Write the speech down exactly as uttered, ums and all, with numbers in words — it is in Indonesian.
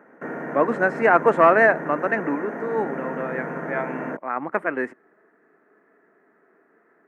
Bagus nggak sih? Aku soalnya nonton yang dulu tuh udah udah yang yang lama kan Fantasy